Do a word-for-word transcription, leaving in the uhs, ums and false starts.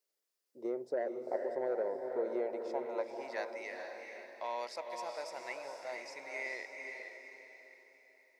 game से आपको समझ रहे हो तो ये एडिक्शन लग ही जाती है और सबके साथ ऐसा नहीं होता है, इसीलिए